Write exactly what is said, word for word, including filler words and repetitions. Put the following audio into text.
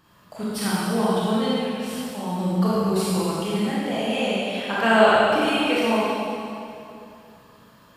고창. 우와 저는 어 못 가 보신 것 같기는 한데 아까 피디님께서